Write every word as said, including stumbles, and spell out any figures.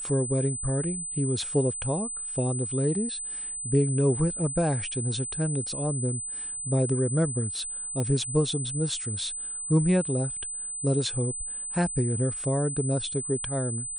for a wedding party. He was full of talk, fond of ladies, being no whit abashed in his attendance on them by the remembrance of his bosom's mistress, whom he had left, let us hope, happy in her far domestic retirement.